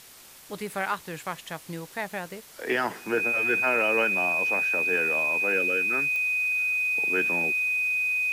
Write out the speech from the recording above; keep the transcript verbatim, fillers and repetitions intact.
Och till för att du svartkraft nu kvar för det? Ja, vi vi får röna och svartkraft här och för lönen. Och vi tar